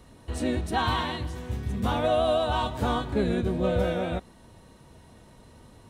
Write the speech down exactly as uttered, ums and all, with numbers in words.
Two times, tomorrow I'll conquer the world.